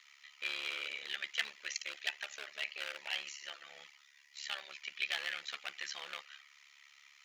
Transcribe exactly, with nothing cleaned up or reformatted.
e lo mettiamo in queste piattaforme che ormai si sono, si sono moltiplicate, non so quante sono,